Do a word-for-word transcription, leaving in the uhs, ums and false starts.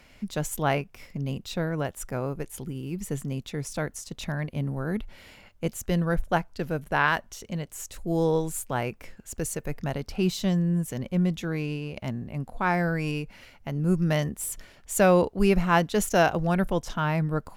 Just like nature lets go of its leaves as nature starts to turn inward, it's been reflective of that in its tools like specific meditations and imagery and inquiry and movements. So we have had just a, a wonderful time rec-